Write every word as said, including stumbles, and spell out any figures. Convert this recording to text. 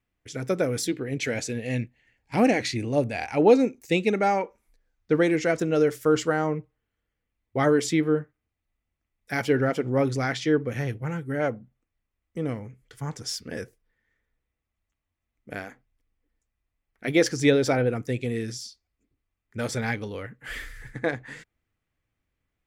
And I thought that was super interesting. And I would actually love that. I wasn't thinking about the Raiders drafting another first round wide receiver after drafted Ruggs last year, but hey, why not grab, you know, Devonta Smith? Uh, I guess because the other side of it I'm thinking is Nelson Agholor.